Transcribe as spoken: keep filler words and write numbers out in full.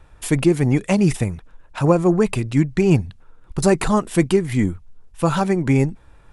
forgiven you anything, however wicked you'd been. But I can't forgive you for having been